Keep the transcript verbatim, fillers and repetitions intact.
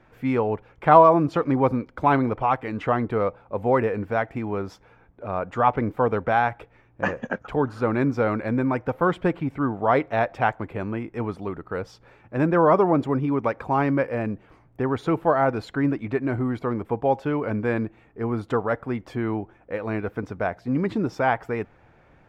field. Kyle Allen certainly wasn't climbing the pocket and trying to uh, avoid it. In fact, he was uh, dropping further back uh, towards his own end zone. And then, like, the first pick he threw right at Takk McKinley, it was ludicrous. And then there were other ones when he would, like, climb it and they were so far out of the screen that you didn't know who he was throwing the football to, and then it was directly to Atlanta defensive backs. And you mentioned the sacks. They had